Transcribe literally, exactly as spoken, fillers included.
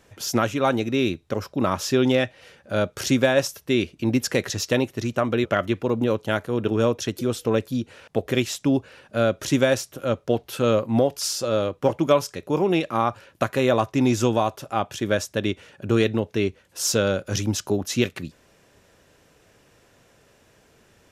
snažila někdy trošku násilně přivést ty indické křesťany, kteří tam byli pravděpodobně od nějakého druhého, třetího století po Kristu, přivést pod moc portugalské koruny a také je latinizovat a přivést tedy do jednoty s římskou církví.